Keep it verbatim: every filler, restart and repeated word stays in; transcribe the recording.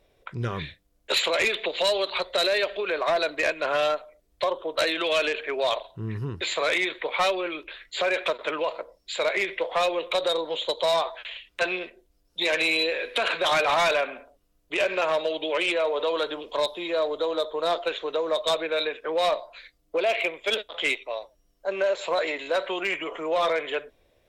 نعم. إسرائيل تفاوض حتى لا يقول العالم بأنها ترفض أي لغة للحوار. مم. إسرائيل تحاول سرقة الوقت، إسرائيل تحاول قدر المستطاع أن يعني تخدع العالم بأنها موضوعية ودولة ديمقراطية ودولة تناقش ودولة قابلة للحوار، ولكن في الحقيقة أن إسرائيل لا تريد حوارا جد